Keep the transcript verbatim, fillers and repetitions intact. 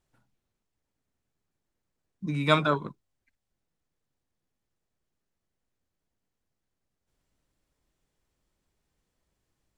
دي جامده أوي.